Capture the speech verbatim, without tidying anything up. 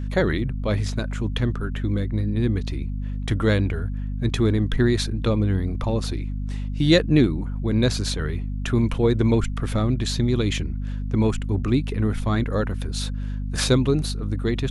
carried by his natural temper to magnanimity, to grandeur, and to an imperious and domineering policy, he yet knew, when necessary, to employ the most profound dissimulation, the most oblique and refined artifice, the semblance of the greatest